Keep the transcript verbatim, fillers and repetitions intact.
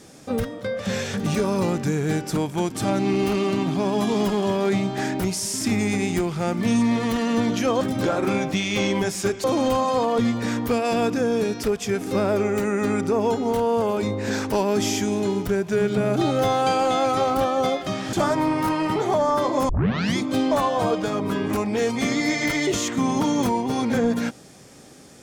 یاد تو و تنهایی نیستی و همین جا گردی مثل توی بعد تو چه فردایی آشوب دلم تنها آدم رو نمیشکونه